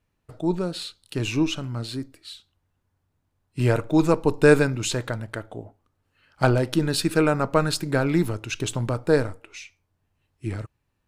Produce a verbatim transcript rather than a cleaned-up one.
αρκούδας και ζούσαν μαζί της. Η αρκούδα ποτέ δεν τους έκανε κακό, αλλά εκείνες ήθελαν να πάνε στην καλύβα τους και στον πατέρα τους. Η αρκούδα